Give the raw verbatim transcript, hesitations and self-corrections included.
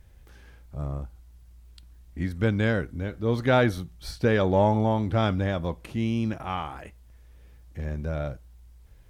Uh, he's been there. Those guys stay a long, long time. They have a keen eye. And uh,